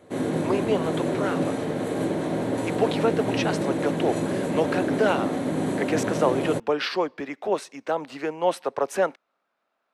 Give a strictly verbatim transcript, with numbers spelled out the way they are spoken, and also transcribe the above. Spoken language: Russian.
Мы имеем на то право. И Бог и в этом участвовать готов. Но когда, как я сказал, идет большой перекос, и там девяносто процентов